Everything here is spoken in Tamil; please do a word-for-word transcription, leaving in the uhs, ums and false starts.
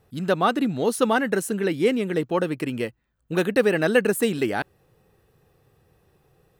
இந்த மாதிரி மோசமான டிரஸ்ஸுங்கள ஏன் எங்களை போட வைக்கிறீங்க? உங்ககிட்ட வேற நல்ல டிரஸ்ஸே இல்லையா?